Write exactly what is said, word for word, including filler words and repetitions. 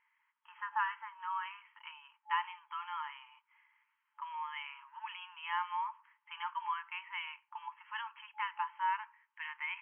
quizás a veces no es eh, tan en tono de como de bullying, digamos, sino como que es eh, como si fuera un chiste al pasar, pero te deja